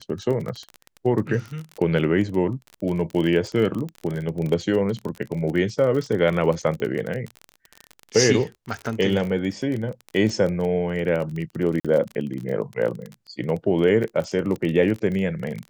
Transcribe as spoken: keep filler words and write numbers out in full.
personas. Porque uh-huh. con el béisbol uno podía hacerlo poniendo fundaciones, porque como bien sabes, se gana bastante bien ahí. Pero sí, bastante en bien. La medicina, esa no era mi prioridad, el dinero realmente, sino poder hacer lo que ya yo tenía en mente.